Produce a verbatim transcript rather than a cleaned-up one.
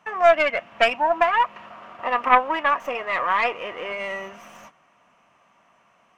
downloaded Fable Map, and I'm probably not saying that right. It is